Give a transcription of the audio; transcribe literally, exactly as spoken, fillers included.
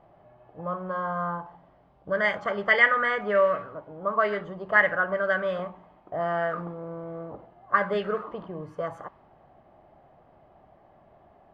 non, non è, cioè l'italiano medio, non voglio giudicare, però almeno da me, ehm, ha dei gruppi chiusi.